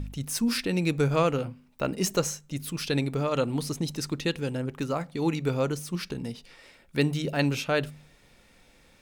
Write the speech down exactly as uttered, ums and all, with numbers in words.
die zuständige Behörde, dann ist das die zuständige Behörde, dann muss das nicht diskutiert werden, dann wird gesagt, jo, die Behörde ist zuständig. Wenn die einen Bescheid